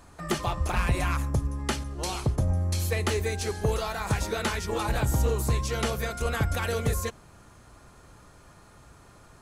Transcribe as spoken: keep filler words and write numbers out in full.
Pra praia, ó, cento e vinte por hora, rasgando as ruas da Sul. Sentindo o vento na cara, eu me sinto